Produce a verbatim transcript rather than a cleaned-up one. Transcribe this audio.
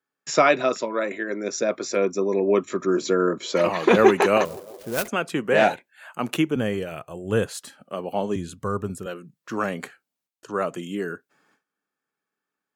Side hustle right here in this episode's a little Woodford Reserve. So oh, there we go. That's not too bad. Yeah. I'm keeping a uh, a list of all these bourbons that I've drank throughout the year.